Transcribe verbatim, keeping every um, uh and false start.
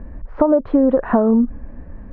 Solitude at home.